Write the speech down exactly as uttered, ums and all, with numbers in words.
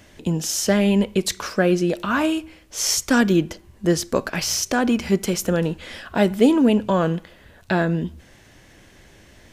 insane. It's crazy. I studied this book. I studied her testimony. I then went on um,